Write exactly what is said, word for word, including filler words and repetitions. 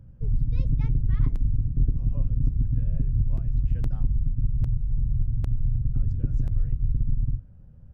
Space that fast. Oh, it's, uh, oh, it's shut down. Now it's gonna separate.